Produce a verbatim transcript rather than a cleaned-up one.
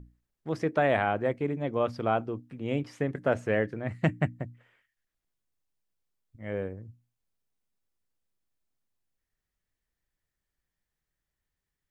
você tá errado. É aquele negócio lá do cliente sempre tá certo, né? É,